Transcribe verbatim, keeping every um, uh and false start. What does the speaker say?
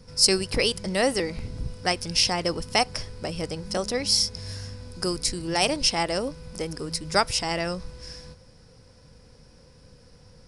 So we create another light and shadow effect by hitting filters, go to light and shadow, then go to drop shadow,